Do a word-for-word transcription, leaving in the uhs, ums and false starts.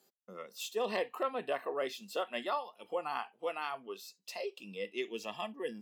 Uh, still had Chroma decorations up. Now, y'all, when I when I was taking it, it was one hundred